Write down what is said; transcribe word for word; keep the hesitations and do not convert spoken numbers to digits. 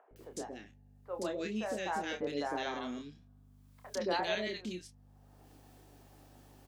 to that. So what, so what he says happened is that um, the guy that accused